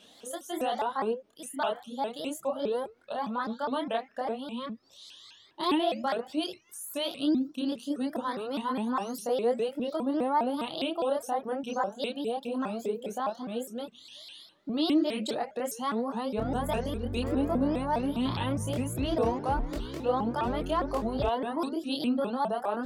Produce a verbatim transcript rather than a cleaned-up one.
सबसे ज्यादा हाइप इस बात की है कि इसको रहमान कमर डायरेक्ट कर रहे हैं। एंड एक बार फिर से इनकी लिखी हुई कहानी में हमें हुमायूं सईद देखने को मिलने वाले हैं। एक और एक्साइटमेंट की बात ये भी है कि हुमायूं सईद के साथ हमें इसमें मेन लीड जो एक्ट्रेस है वो है यमुना जैदी देखने को मिलने वाली हैं। एंड सीरियसली लोगों का लोगों का मैं क्या कहूँ यार, मैं खुद ही इन दोनों अदाकारों